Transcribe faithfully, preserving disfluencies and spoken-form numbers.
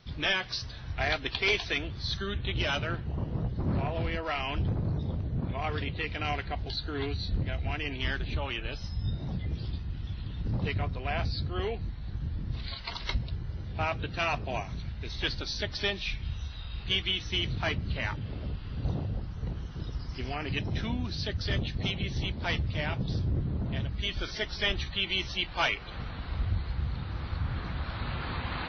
Next, I have the casing screwed together all the way around. I've already taken out a couple screws. Got one in here to show you this. Take out the last screw, pop the top off. It's just a six inch P V C pipe cap. You want to get two six inch P V C pipe caps and a piece of six inch P V C pipe.